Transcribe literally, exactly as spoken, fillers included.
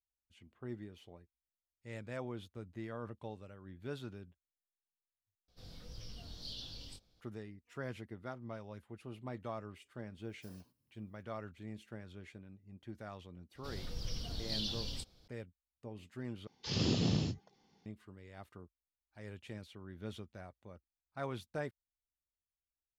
previously. And that was the, the article that I revisited for the tragic event in my life, which was my daughter's transition, my daughter Janine's transition in, in two thousand three. And those, they had those dreams for me after I had a chance to revisit that. But I was thankful